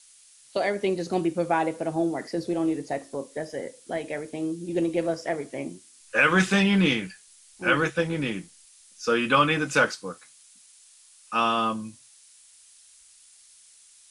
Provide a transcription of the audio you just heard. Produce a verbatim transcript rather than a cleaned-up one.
So everything just gonna be provided for the homework since we don't need a textbook. That's it. Like everything, you're gonna give us everything. Everything you need. Mm-hmm. Everything you need. So you don't need the textbook. Um,